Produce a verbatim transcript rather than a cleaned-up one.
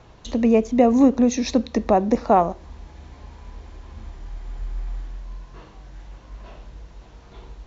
чтобы я тебя выключу чтобы ты поотдыхала